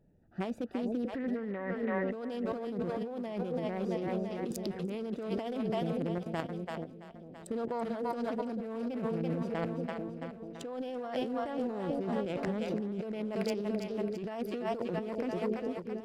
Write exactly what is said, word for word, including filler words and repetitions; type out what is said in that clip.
ハイセキュリティプログラムの少年教育の校内で被害し、意識不明の状態で不在にされました。その後、搬送の他の病院で亡くなりました。少年はインターホンを通じて監視に二度連絡し、被害中と脅かしています。